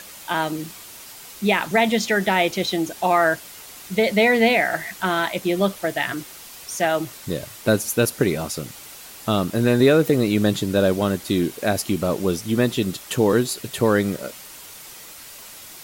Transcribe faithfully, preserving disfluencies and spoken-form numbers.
um, yeah, registered dietitians are, they're there uh, if you look for them. So yeah, that's that's pretty awesome. Um, and then the other thing that you mentioned that I wanted to ask you about was you mentioned tours, touring.